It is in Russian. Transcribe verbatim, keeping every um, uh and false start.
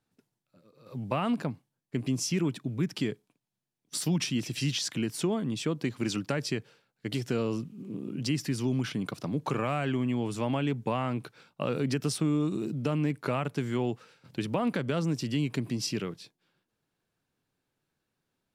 банкам компенсировать убытки в случае, если физическое лицо несет их в результате каких-то действий злоумышленников. Там украли у него, взломали банк, где-то свои данные карты ввел. То есть банк обязан эти деньги компенсировать.